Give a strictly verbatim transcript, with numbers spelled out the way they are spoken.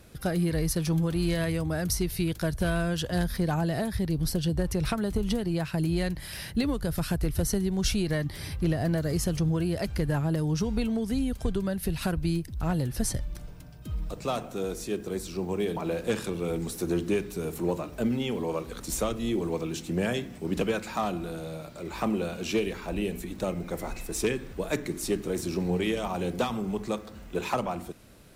لقائه رئيس الجمهورية يوم أمس في قرطاج آخر على آخر مستجدات الحملة الجارية حاليا لمكافحة الفساد، مشيرا إلى أن رئيس الجمهورية أكد على وجوب المضي قدما في الحرب على الفساد. أطلعت سيادة رئيس الجمهورية على آخر المستجدات في الوضع الأمني والوضع الاقتصادي والوضع الاجتماعي، وبطبيعة الحال الحملة الجارية حاليا في إطار مكافحة الفساد، وأكد سيادة رئيس الجمهورية على دعمه المطلق للحرب على الفساد.